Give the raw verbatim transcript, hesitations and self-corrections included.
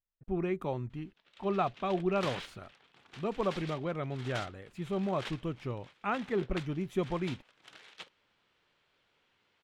pure i conti con la paura rossa. Dopo la Prima Guerra Mondiale si sommò a tutto ciò anche il pregiudizio politico.